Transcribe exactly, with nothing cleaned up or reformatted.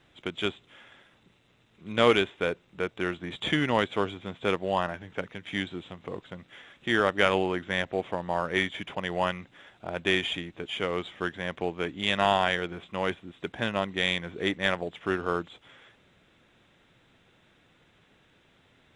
But just notice that, that there's these two noise sources instead of one. I think that confuses some folks. And here I've got a little example from our eighty-two twenty-one uh, data sheet that shows, for example, the E N I, or this noise that's dependent on gain, is eight nanovolts per hertz.